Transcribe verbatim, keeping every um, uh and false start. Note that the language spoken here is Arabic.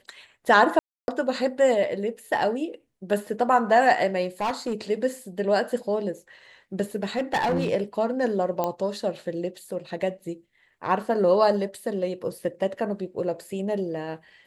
انت عارفة، برضه بحب اللبس قوي، بس طبعا ده ما ينفعش يتلبس دلوقتي خالص. بس بحب قوي مم. القرن الأربعتاشر في اللبس والحاجات دي. عارفة اللي هو اللبس اللي يبقوا الستات كانوا بيبقوا لابسين